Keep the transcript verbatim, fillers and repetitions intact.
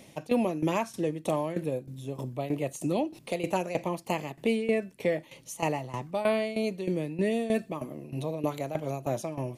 Au mois de mars, le huit un un de, d'Urbain Gatineau, que les temps de réponse étaient rapides, que ça allait bien, deux minutes. Bon, nous autres, on a regardé la présentation,